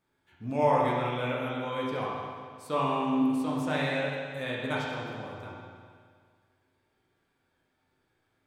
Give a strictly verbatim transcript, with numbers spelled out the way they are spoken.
Morgan eller, eller vad vet jag. Som, som säger eh, det värsta om året.